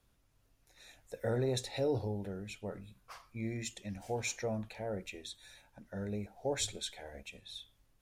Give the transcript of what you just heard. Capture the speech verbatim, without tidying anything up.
The earliest hill-holders were used in horse-drawn carriages and early horseless carriages.